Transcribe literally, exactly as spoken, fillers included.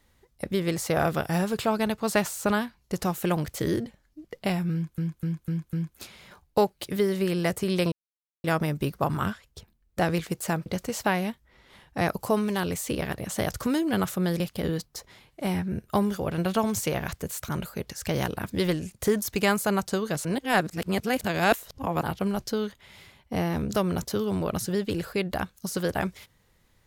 Vi vill se över överklagandeprocesserna. Det tar för lång tid. Um, mm, mm, mm. Och vi vill tillgängliggöra mer byggbar mark. Där vill vi till exempel det till Sverige. Uh, och kommunalisera det. Säga att kommunerna får möjlighet att ut um, områden där de ser att ett strandskydd ska gälla. Vi vill tidsbegränsa naturreservat av de, natur, um, de naturområden som vi vill skydda och så vidare.